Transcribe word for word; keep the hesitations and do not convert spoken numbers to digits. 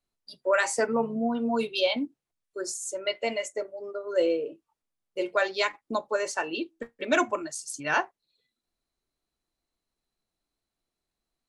y por hacerlo muy, muy bien, pues se mete en este mundo de, del cual ya no puede salir, primero por necesidad,